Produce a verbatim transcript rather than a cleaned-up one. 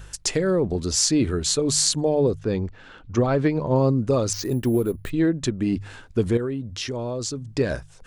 It's terrible to see her, so small a thing, driving on thus into what appeared to be the very jaws of death.